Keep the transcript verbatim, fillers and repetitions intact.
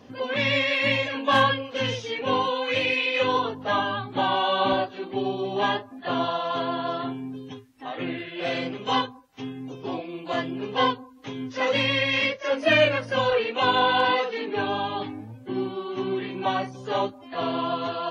우리는 반드시 모이어 땅 마주 보았다. 발을 내는 법, 고통받는 법, 자기전 새벽 소리 맞으며 우린 맞섰다.